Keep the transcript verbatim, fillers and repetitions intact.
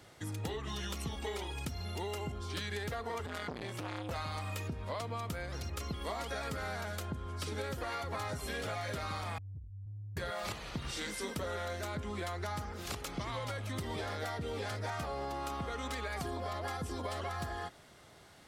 Go to YouTube, oh, she did not go down in Florida. Oh my man, what a man, she did not pass it like that. Yeah, she's super, I do younger. She gon' make you do younger, do younger. Oh, better be like Subaba, Subaba.